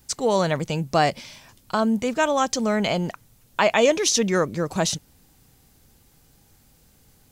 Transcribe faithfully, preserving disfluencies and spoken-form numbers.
school and everything, but um, they've got a lot to learn. And I, I understood your your question.